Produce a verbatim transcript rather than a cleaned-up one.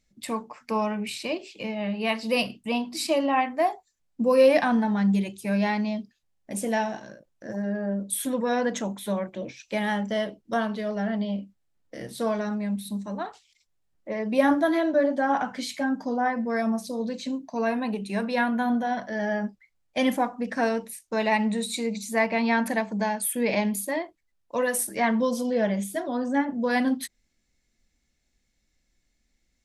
Çok doğru bir şey. Ee, yani renk- renkli şeylerde boyayı anlaman gerekiyor. Yani mesela e, sulu boya da çok zordur. Genelde bana diyorlar hani e, zorlanmıyor musun falan. E, bir yandan hem böyle daha akışkan, kolay boyaması olduğu için kolayıma gidiyor. Bir yandan da e, en ufak bir kağıt böyle hani düz çizgi çizerken yan tarafı da suyu emse orası yani bozuluyor resim. O yüzden boyanın